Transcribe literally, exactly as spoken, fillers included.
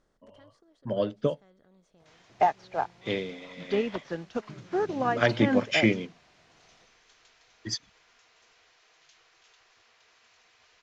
molto, e anche i porcini.